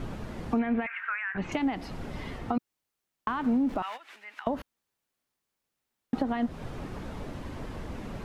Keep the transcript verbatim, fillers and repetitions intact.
Und dann sage ich so, ja, das ist ja nett. Und den Laden baut und den Aufbau rein.